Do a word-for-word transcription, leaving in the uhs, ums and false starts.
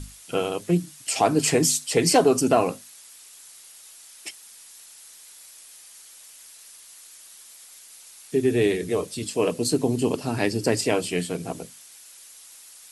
呃，被传的全全校都知道了。对对对，我记错了，不是工作，他还是在校学生他们。